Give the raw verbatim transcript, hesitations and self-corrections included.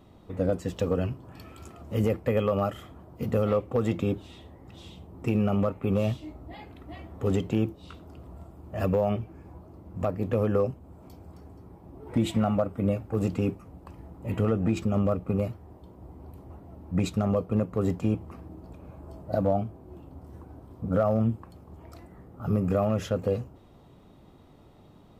দেখার চেষ্টা করেন। এই যে একটা গেল আমার, এটা হলো পজিটিভ তিন নাম্বার পিনে পজিটিভ, এবং বাকিটা হলো বিশ নাম্বার পিনে পজিটিভ। এটা হলো বিশ নাম্বার পিনে বিশ নাম্বার পিনে পজিটিভ, এবং গ্রাউন্ড আমি গ্রাউন্ডের সাথে